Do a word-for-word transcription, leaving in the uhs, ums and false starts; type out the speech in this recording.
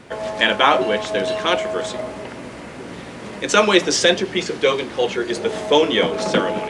and about which there's a controversy. In some ways, the centerpiece of Dogon culture is the Thonyo ceremony.